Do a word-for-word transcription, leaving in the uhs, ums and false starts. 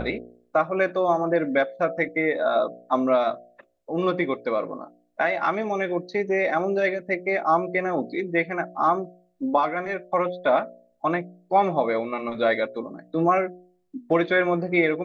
পারি, তাহলে তো আমাদের ব্যবসা থেকে আহ, আমরা উন্নতি করতে পারবো না। তাই আমি মনে করছি যে এমন জায়গা থেকে আম কেনা উচিত যেখানে আম বাগানের খরচটা অনেক কম হবে অন্যান্য জায়গার তুলনায়। তোমার পরিচয়ের মধ্যে কি এরকম